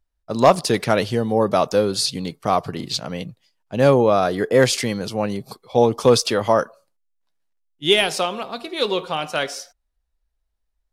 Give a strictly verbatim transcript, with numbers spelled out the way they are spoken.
I'd love to kind of hear more about those unique properties. I mean, I know uh, your Airstream is one you hold close to your heart. Yeah, so I'm, I'll give you a little context.